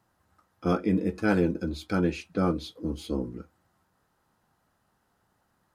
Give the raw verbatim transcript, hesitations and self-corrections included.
are in Italian and Spanish dance ensemble.